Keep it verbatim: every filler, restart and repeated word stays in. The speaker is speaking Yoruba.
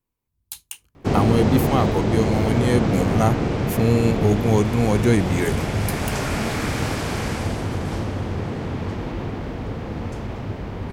Àwọn ẹbí fún àkọ́bí ọmọ wọn ní ẹ̀bùn ńlá fún ogún ọdún ọjọ́ ìbí rẹ̀.